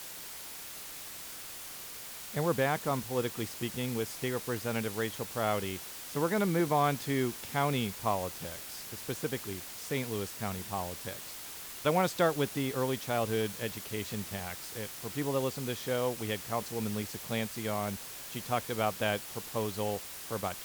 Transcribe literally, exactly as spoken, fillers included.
And we're back on Politically Speaking with State Representative Rachel Prouty. So we're going to move on to county politics, specifically Saint Louis County politics. I want to start with the early childhood education tax. It, for people that listen to the show, we had Councilwoman Lisa Clancy on. She talked about that proposal for about